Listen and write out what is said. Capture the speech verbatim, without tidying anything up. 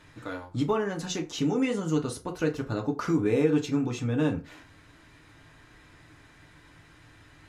그러니까요. 이번에는 사실 김우민 선수가 더 스포트라이트를 받았고 그 외에도 지금 보시면은